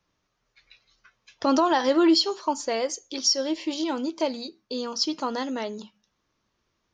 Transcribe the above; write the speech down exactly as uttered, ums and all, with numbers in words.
Pendant la Révolution française, il se réfugie en Italie et ensuite en Allemagne.